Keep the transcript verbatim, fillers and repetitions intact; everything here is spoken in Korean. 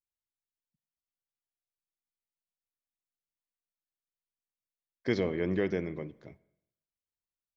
그죠? 연결되는 거니까.